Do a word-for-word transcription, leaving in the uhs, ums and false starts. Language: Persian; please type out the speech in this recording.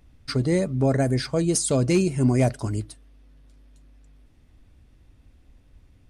شده با روش‌های ساده‌ای حمایت کنید.